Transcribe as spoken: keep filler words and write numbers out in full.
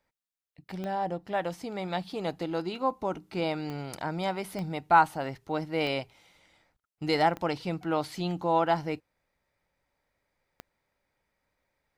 Claro, claro, sí, me imagino. Te lo digo porque mm, a mí a veces me pasa después de, de dar, por ejemplo, cinco horas de